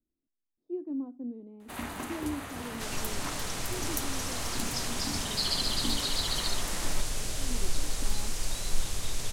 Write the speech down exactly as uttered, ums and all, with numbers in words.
Hugo Masamune,